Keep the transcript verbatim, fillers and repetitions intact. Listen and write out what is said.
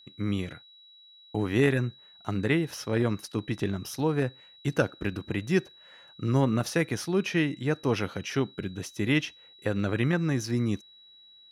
Мир. Уверен, Андрей в своем вступительном слове и так предупредит, но на всякий случай я тоже хочу предостеречь и одновременно извиниться.